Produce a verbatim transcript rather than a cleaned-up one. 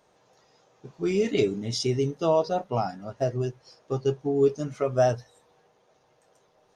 Y gwir yw wnes i ddim dod o'r blaen oherwydd bod y bwyd yn rhyfedd.